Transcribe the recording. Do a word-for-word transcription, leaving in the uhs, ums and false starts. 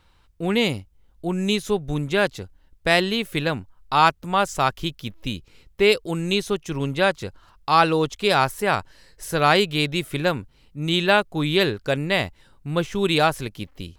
उ'नें उन्नी सौ बुंजा च पैह्‌ली फिल्म आत्मासाखी कीती ते उन्नी सौ चरुंजा च आलोचकें आसेआ सराही गेदी फिल्म नीलाकुयिल कन्नै मश्हूरी हासल कीती।